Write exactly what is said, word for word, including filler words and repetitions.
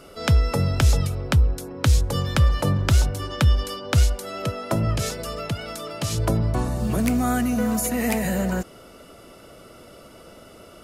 मनमानियों से